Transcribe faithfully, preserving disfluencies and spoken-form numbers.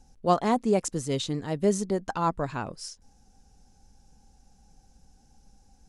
While at the exposition, I visited the Opera House.